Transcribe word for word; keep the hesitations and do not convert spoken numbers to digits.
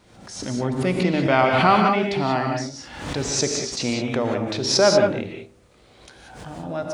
And we're thinking about how many times does sixteen go into seventy? Uh, let's